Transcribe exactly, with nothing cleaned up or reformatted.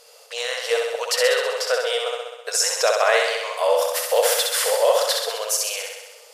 Immobilienhotelunternehmen sind dabei eben auch oft vor Ort, um uns die